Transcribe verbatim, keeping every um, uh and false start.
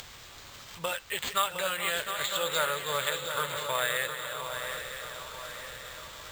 But it's not done yet. I still gotta go ahead and permify it.